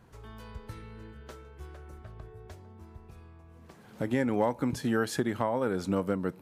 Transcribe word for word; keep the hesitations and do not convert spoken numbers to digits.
Again, welcome to your City Hall. It is November